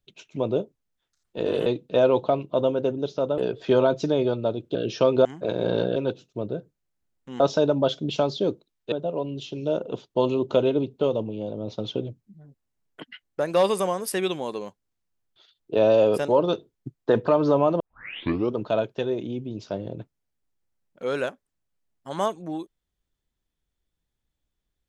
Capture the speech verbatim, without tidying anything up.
tutmadı. Ee, eğer Okan adam edebilirse adam e, Fiorentina'ya gönderdik. Yani şu an e, ne tutmadı. Galatasaray'dan başka bir şansı yok. Eder. Onun dışında futbolculuk kariyeri bitti o adamın yani ben sana söyleyeyim. Ben Galatasaray zamanında seviyordum o adamı. Ee, Sen... Bu arada deprem zamanı seviyordum. Karakteri iyi bir insan yani. Öyle. Ama bu